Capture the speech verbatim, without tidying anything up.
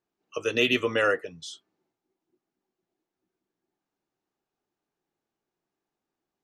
of the Native Americans.